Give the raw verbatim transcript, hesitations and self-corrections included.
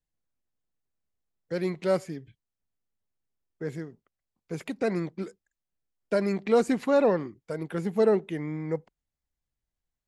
Pero inclusive, pues, eh, pues que tan, inclu- tan inclusive fueron, tan inclusive fueron que no